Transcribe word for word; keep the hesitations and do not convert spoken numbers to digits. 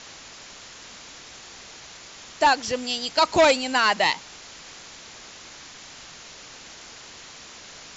Также мне никакой не надо.